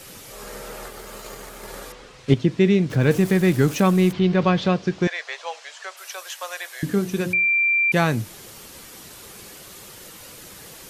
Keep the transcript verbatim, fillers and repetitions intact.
Ekiplerin Karatepe ve Gökçen mevkiinde başlattıkları beton büz köprü çalışmaları büyük ölçüde